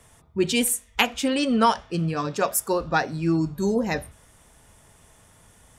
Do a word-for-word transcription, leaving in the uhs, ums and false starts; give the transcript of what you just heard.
which is actually not in your job scope, but you do have